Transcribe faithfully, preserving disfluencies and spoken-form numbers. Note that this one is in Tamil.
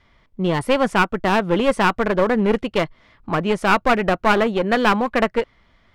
நீ அசைவம் சாப்பிட்டா வெளிய சாப்பிடுறதோட நிறுத்திக்க. மதிய சாப்பாடு டப்பால என்னெல்லாமோ கிடக்கு.